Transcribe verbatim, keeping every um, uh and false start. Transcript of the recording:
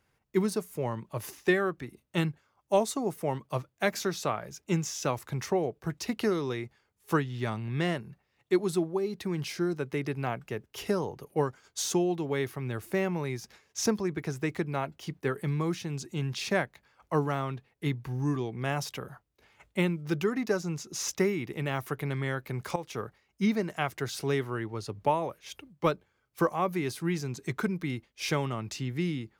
It was a form of therapy and also a form of exercise in self-control, particularly for young men. It was a way to ensure that they did not get killed or sold away from their families simply because they could not keep their emotions in check around a brutal master. And the Dirty Dozens stayed in African American culture even after slavery was abolished. But for obvious reasons, it couldn't be shown on T V